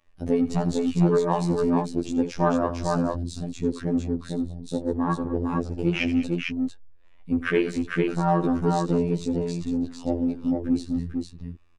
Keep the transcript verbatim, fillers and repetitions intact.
The intense curiosity which the trial sentence into criminals of remarkable application increased the crowd of this day to the extent wholly unprecedented.